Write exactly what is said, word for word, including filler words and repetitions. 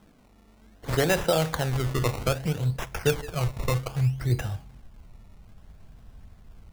Jennifer kann sich jedoch wehren und trifft auf Bob und Peter.